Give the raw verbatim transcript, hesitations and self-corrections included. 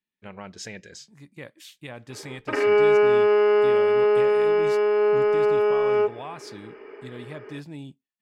on Ron DeSantis. Yeah, yeah, DeSantis and Disney, you know, at least with Disney following the lawsuit, you know, you have Disney